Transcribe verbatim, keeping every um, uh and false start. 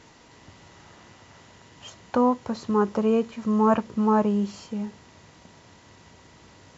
что посмотреть в мармарисе